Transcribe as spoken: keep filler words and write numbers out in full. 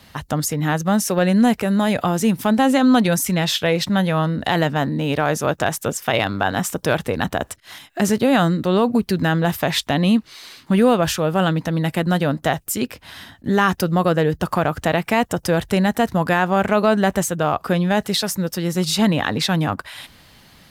láttam színházban, szóval én nekem nagy, az én fantáziám nagyon színesre és nagyon elevenné rajzolta ezt az fejemben, ezt a történetet. Ez egy olyan dolog, úgy tudnám lefesteni, hogy olvasol valamit, ami neked nagyon tetszik, látod magad előtt a karaktereket, a történetet, magával ragad, leteszed a könyvet, és azt mondod, hogy ez egy zseniális anyag.